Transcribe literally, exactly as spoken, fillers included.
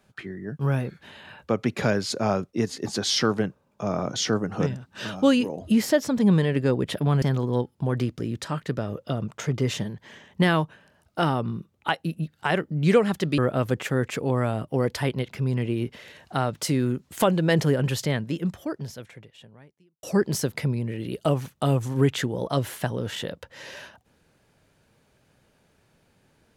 superior, right? But because uh, it's it's a servant uh, servanthood. Yeah. Uh, well, you role. you said something a minute ago which I want to understand a little more deeply. You talked about um, tradition. Now, um, I, I don't, you don't have to be of a church or a or a tight-knit community uh, to fundamentally understand the importance of tradition, right? The importance of community, of of ritual, of fellowship.